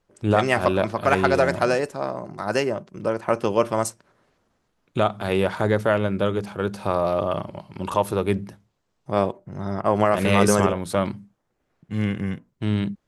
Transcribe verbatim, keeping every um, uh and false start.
فاهمني؟ يعني لا فك- لا مفكرة حاجة درجة هي حرارتها عادية، درجة حرارة الغرفة مثلا. لا هي حاجة فعلا درجة حرارتها منخفضة جدا. واو، أول مرة أعرف يعني هي المعلومة اسم دي. على مسمى. امم. مم.